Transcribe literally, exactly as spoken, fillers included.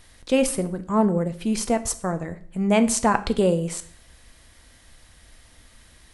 Jason went onward a few steps further, and then stopped to gaze.